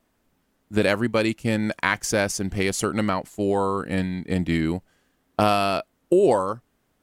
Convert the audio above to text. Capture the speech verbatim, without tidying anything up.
that everybody can access and pay a certain amount for and, and do, uh, or